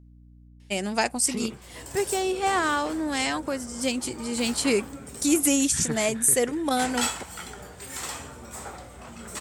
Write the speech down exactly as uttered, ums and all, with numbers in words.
É, não vai conseguir. Porque é irreal, não é uma coisa de gente, de gente que existe, né? De ser humano.